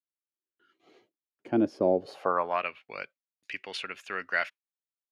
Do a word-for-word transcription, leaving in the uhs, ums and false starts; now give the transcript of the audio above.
kind of solves for a lot of what people sort of throw a graphic